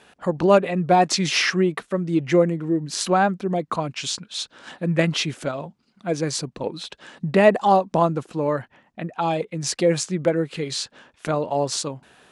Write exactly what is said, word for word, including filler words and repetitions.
Her blood and Batsy's shriek from the adjoining room swam through my consciousness, and then she fell, as I supposed, dead upon the floor, and I, in scarcely better case, fell also.